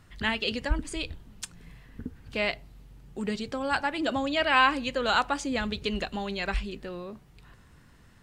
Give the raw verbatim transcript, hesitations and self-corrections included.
Nah kayak gitu kan pasti kayak udah ditolak tapi nggak mau nyerah gitu loh. Apa sih yang bikin nggak mau nyerah gitu?